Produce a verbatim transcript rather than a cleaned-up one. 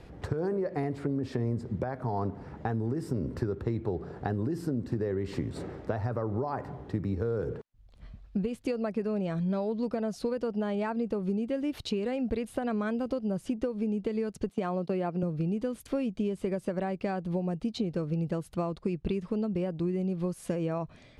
Turn your answering machines back on and listen to the people and listen to their issues. They have a right to be heard. Вести од Македонија. На одлука на Советот на јавните обвинители, вчера им представна мандатот на сите обвинители од специјалното јавно обвинителство и тие сега се враќаат во матичните обвинителства, од кои претходно беа дојдени во СЈО.